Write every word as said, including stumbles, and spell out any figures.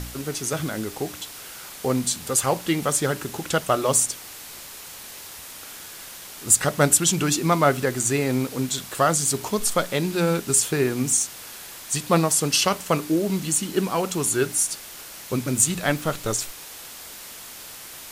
irgendwelche Sachen angeguckt. Und das Hauptding, was sie halt geguckt hat, war Lost. Das hat man zwischendurch immer mal wieder gesehen. Und quasi so kurz vor Ende des Films sieht man noch so einen Shot von oben, wie sie im Auto sitzt. Und man sieht einfach das